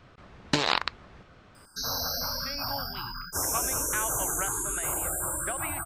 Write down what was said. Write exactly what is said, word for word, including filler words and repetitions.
Single week coming out of WrestleMania. W